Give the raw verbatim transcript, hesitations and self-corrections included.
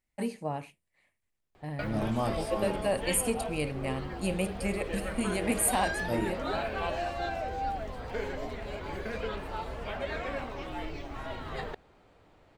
tarih var. Ee, Normal. O kadar da es geçmeyelim yani. Yemekleri yemek saatinde Tabii. yiyelim.